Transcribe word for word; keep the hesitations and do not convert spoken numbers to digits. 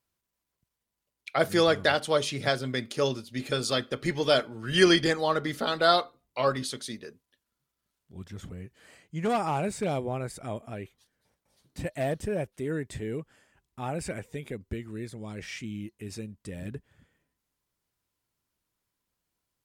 I feel like that's why she hasn't been killed. It's because like the people that really didn't want to be found out already succeeded. We'll just wait. You know, honestly, I want us uh, I to add to that theory too. Honestly, I think a big reason why she isn't dead